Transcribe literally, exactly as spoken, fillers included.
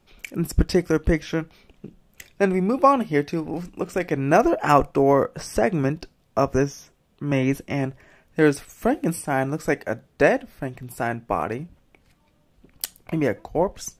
in this particular picture. Then we move on here to what looks like another outdoor segment of this maze, and there's Frankenstein. Looks like a dead Frankenstein body, maybe a corpse.